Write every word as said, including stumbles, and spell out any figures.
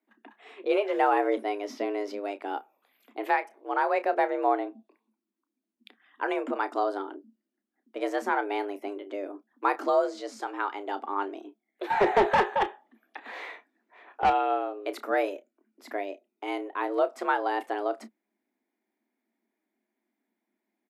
You need to know everything as soon as you wake up. In fact, when I wake up every morning, I don't even put my clothes on. Because that's not a manly thing to do. My clothes just somehow end up on me. um, it's great. It's great. And I look to my left and I look to